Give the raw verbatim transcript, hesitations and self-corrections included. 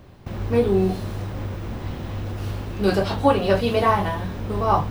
ไม่รู้หนูจะพูดอย่างนี้กับพี่ไม่ได้นะรู้เปล่า